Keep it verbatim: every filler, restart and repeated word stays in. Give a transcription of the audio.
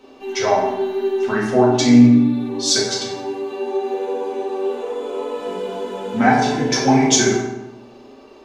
John three fourteen, sixteen. Matthew twenty-two,